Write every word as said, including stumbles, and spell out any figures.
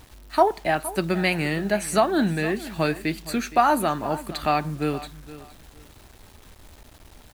Hautärzte bemängeln, dass Sonnenmilch häufig zu sparsam aufgetragen wird.